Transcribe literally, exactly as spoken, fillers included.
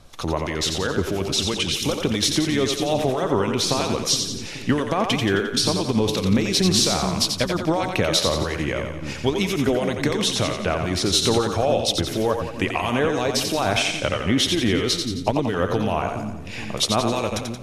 Columbia Square before the switch is flipped and these studios fall forever into silence. You're about to hear some of the most amazing sounds ever broadcast on radio. We'll even go on a ghost hunt down these historic halls before the on-air lights flash at our new studios on the Miracle Mile. Now, it's not a lot of time.